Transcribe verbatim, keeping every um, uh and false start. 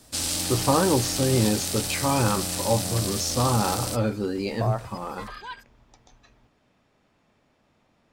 The final scene is the triumph of the Messiah over the Empire.